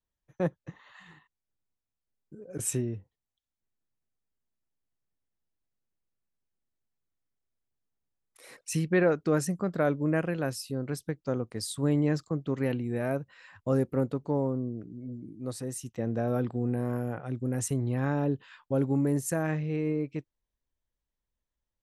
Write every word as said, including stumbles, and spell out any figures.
Sí, sí, pero ¿tú has encontrado alguna relación respecto a lo que sueñas con tu realidad o de pronto con, mm, no sé si te han dado alguna, alguna señal o algún mensaje que...